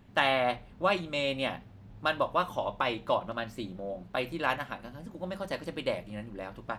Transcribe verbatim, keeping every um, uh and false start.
แต่ว่าอีเมย์เนี่ยมันบอกว่าขอไปก่อนประมาณสี่โมงไปที่ร้านอาหารครั้งๆซึ่งกูก็ไม่เข้าใจก็จะไปแดกอย่างนั้นอยู่แล้วถูกปะ